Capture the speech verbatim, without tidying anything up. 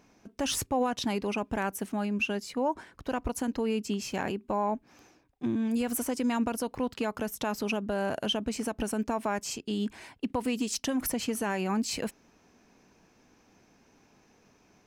też społecznej dużo pracy w moim życiu, która procentuje dzisiaj, bo ja w zasadzie miałam bardzo krótki okres czasu, żeby, żeby się zaprezentować i, i powiedzieć, czym chcę się zająć.